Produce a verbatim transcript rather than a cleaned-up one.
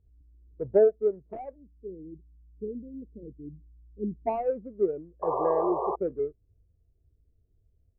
The bolt then caught and stayed, turned on the cartridge, and fires again as long as the trigger